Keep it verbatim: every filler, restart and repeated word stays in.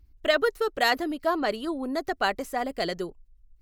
ప్రభుత్వ ప్రాథమిక మరియు ఉన్నత పాఠశాల కలదు.